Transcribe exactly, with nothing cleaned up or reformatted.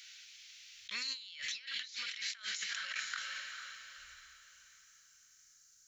Нет, я люблю смотреть танцы тверк.